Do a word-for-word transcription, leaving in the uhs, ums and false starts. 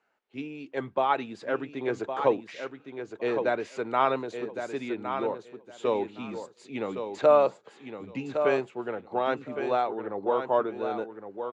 He embodies everything he as embodies a coach. Everything as a coach. That is synonymous and with the city of New York. So he's, you know, so tough, you know, defense. Tough, we're gonna grind defense, people out. We're gonna work harder than it. We're gonna work